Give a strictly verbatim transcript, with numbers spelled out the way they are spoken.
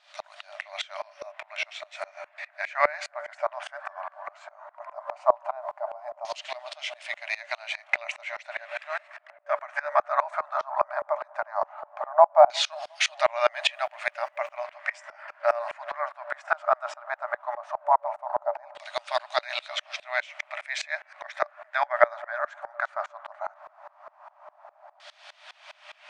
Catalunya amb relació a la població censada. I això és perquè està al centre de la població. Per tant, passar el tren cap a dintre dos quilòmetres significaria que la gent que l'estació estaria més lluny, a partir de Mataró fer un desdoblament per l'interior. Però no pas soterradament, sinó aprofitant part de l'autopista. En el futur les autopistes han de servir també com a suport al ferrocarril, perquè un ferrocarril que es construeix en superfície costa deu vegades menys que un que es fa soterrat.